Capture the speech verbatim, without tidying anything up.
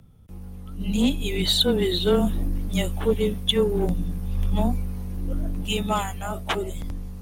ni ibisubizo nyakuri by ubuntu bw imana kuri